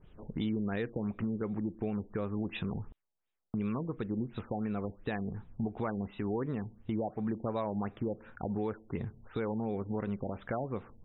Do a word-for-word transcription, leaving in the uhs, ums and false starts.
и на этом книга будет полностью озвучена. Немного поделиться с вами новостями. Буквально сегодня я опубликовал макет обложки своего нового сборника рассказов,